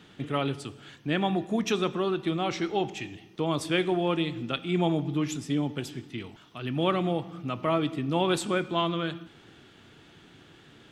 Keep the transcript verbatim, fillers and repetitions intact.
Kraljevcu. Nemamo kuću za prodati u našoj općini. To vam sve govori da imamo budućnost i imamo perspektivu. Ali moramo napraviti nove svoje planove.